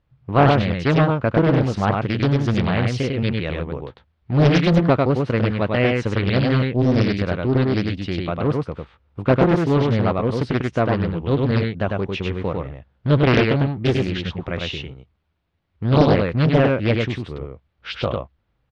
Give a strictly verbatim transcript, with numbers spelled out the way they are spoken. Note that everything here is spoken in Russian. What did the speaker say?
Важная тема, которой мы в Smart Reading занимаемся не первый год. Мы видим, как остро не хватает современной умной литературы для детей и подростков, в которой сложные вопросы представлены в удобной, доходчивой форме, но при этом без лишних упрощений. Новая книга «Я чувствую». Что?